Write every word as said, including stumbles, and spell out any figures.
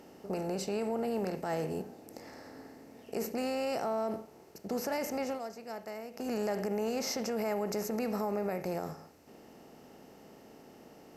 मिलनी चाहिए वो नहीं मिल पाएगी। इसलिए दूसरा इसमें जो लॉजिक आता है कि लग्नेश जो है वो जिस भी भाव में बैठेगा